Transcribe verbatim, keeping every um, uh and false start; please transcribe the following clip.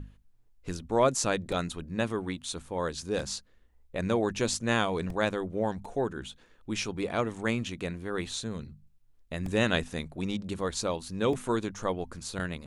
His broadside guns would never reach so far as this, and though we're just now in rather warm quarters, we shall be out of range again very soon. And then I think we need give ourselves no further trouble concerning it.